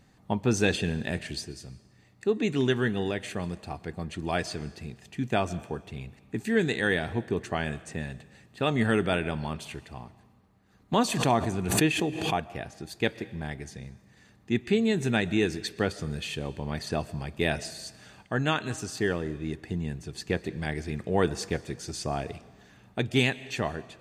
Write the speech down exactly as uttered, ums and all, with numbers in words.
on possession and exorcism. He'll be delivering a lecture on the topic on July seventeenth, two thousand fourteen. If you're in the area, I hope you'll try and attend. Tell him you heard about it on Monster Talk. Monster Talk is an official podcast of Skeptic Magazine. The opinions and ideas expressed on this show by myself and my guests are not necessarily the opinions of Skeptic Magazine or the Skeptic Society. A Gantt chart